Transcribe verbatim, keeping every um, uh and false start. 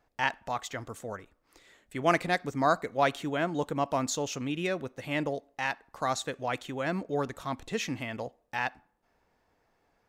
at boxjumper forty. If you want to connect with Mark at Y Q M, look him up on social media with the handle at CrossFit Y Q M or the competition handle at